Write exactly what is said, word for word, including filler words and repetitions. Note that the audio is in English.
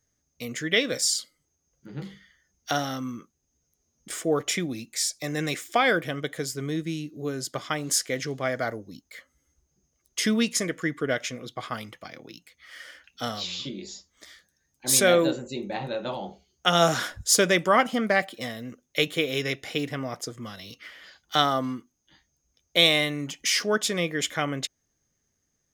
Andrew Davis mm-hmm. um, for two weeks. And then they fired him because the movie was behind schedule by about a week. Two weeks into pre-production, it was behind by a week. Um, Jeez. I mean, so, that doesn't seem bad at all. Uh, so they brought him back in, A K A they paid him lots of money. Um, and Schwarzenegger's commentary